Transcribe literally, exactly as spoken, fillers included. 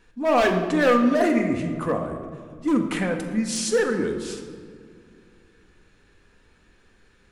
"My dear lady," he cried, "you can't be serious!"